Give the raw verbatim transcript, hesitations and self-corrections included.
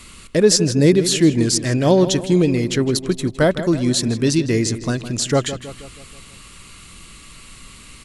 Edison's native shrewdness and knowledge of human nature was put to practical use in the busy days of plant construction.